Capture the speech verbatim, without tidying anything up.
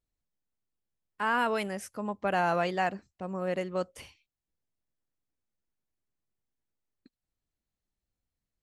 Ah, bueno, es como para bailar, para mover el bote.